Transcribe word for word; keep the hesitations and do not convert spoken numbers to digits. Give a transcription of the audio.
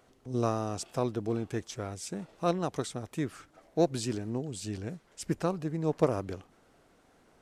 la Spitalul de Boli Infecțioase, în aproximativ opt zile, nouă zile, spitalul devine operabil.